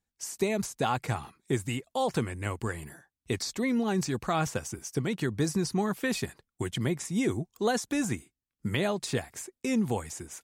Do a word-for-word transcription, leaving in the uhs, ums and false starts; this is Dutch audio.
Stamps dot com is the ultimate no-brainer. It streamlines your processes to make your business more efficient, which makes you less busy. Mail checks, invoices,